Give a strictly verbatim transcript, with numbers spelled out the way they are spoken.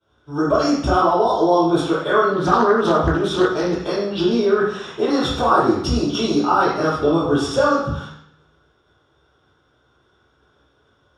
Everybody, ta-da, along Mister Aaron Zonners, our producer and engineer. It is Friday, T G I F, November seventh,